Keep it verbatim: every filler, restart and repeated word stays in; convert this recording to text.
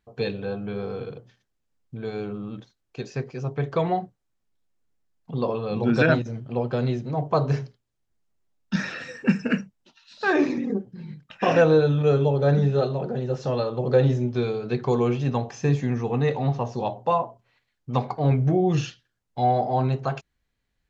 s'appelle le, le, quel- c'est- qu'il s'appelle comment? L'or- Deux heures. L'organisme, l'organisme, non pas de, travers le- le- l'organisa- l'organisation, la- l'organisme de- d'écologie. Donc, c'est une journée, on ne s'assoit pas. Donc, on bouge, on, on est actif.